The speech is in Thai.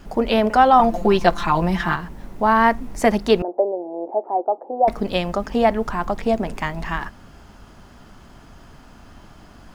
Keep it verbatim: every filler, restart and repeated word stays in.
คุณเอมก็ลองคุยกับเขาไหมคะว่าเศรษฐกิจมันเป็นอย่างนี้ใครๆก็เครียดคุณเอมก็เครียดลูกค้าก็เครียดเหมือนกันค่ะ